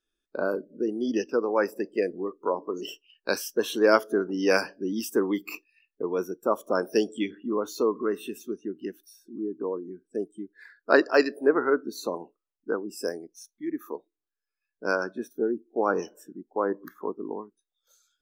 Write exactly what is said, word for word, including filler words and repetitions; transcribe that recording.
Uh, they need it, otherwise they can't work properly, especially after the uh, the Easter week. It was a tough time. Thank you. You are so gracious with your gifts. We adore you. Thank you. I I did, never heard the song that we sang. It's beautiful. Uh, just very quiet, to be quiet before the Lord.